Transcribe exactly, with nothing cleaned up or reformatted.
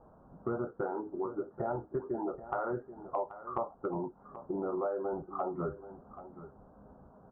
Bredesen was the township in the parish of Crofton in the Leyland Hundred.